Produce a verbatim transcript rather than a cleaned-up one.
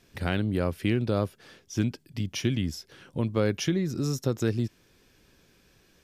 keinem Jahr fehlen darf, sind die Chilis. Und bei Chilis ist es tatsächlich